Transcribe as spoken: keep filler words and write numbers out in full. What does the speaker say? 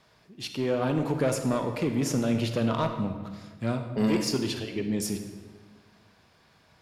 Ich gehe rein und gucke erstmal, okay, wie ist denn eigentlich deine Atmung? Ja, bewegst du dich regelmäßig?